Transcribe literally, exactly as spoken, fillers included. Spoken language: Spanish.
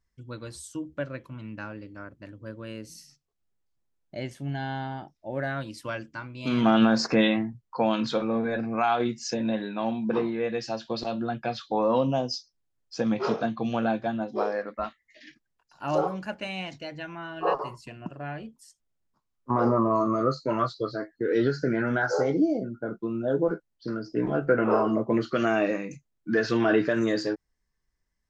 El juego es súper recomendable, la verdad. El juego es, es una obra visual también. Mano, es que con solo ver Rabbids en el nombre y ver esas cosas blancas jodonas, se me quitan como las ganas, la verdad. ¿A vos nunca te, te ha llamado la atención los Rabbids? Mano, no, no los conozco. O sea, que ellos tenían una serie en Cartoon Network, si no estoy mal, pero no, no conozco nada de, de esos maricas ni de ese.